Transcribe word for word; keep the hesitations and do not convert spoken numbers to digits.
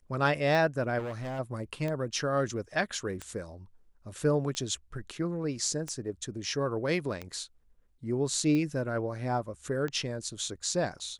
When I add that I will have my camera charged with X-ray film, a film which is peculiarly sensitive to the shorter wavelengths, you will see that I will have a fair chance of success.